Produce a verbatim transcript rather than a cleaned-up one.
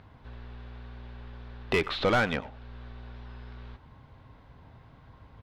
Texto al año.